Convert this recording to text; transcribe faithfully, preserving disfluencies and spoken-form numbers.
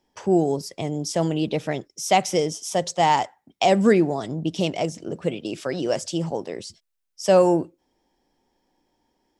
pools and so many different sexes such that everyone became exit liquidity for U S T holders. So